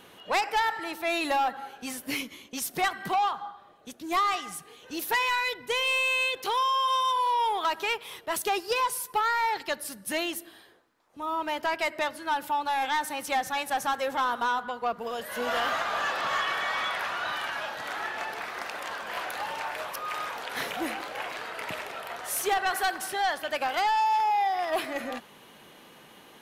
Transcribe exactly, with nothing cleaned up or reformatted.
Wake up, les filles, là! Ils, ils se perdent pas! Ils te niaisent! Il fait un détour! OK? Parce qu'il espère que tu te dises « Bon, mais tant qu'être perdu dans le fond d'un rang à Saint-Hyacinthe, ça sent déjà en marde, pourquoi pas? » tu sais, là. S'il y a personne que ça, c'était correct!